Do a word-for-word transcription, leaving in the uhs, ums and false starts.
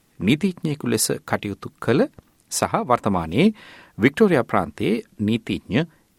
නීතිඥයෙකු ලෙස කටයුතු කළ සහ වර්තමානයේ වික්ටෝරියා ප්‍රාන්තයේ නීතිඥ